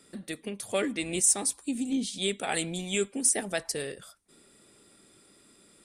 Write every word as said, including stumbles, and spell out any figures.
de contrôle des naissances privilégié par les milieux conservateurs.